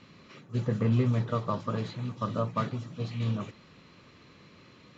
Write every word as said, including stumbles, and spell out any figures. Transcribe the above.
with the Delhi Metro Corporation for the participation in